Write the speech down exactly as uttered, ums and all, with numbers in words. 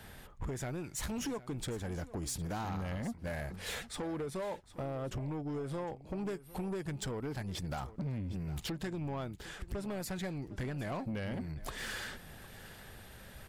회사는 상수역 근처에 자리 잡고 있습니다. 네. 네. 서울에서 어, 종로구에서 홍대 홍대 근처를 다니신다. 음. 음, 출퇴근 뭐 한 플러스 마이너스 한 시간 되겠네요. 네. 음.